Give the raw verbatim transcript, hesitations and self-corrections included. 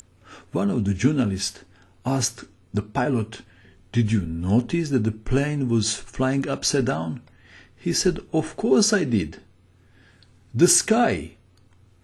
One of the journalists asked the pilot, "Did you notice that the plane was flying upside down?" He said, "Of course I did. The sky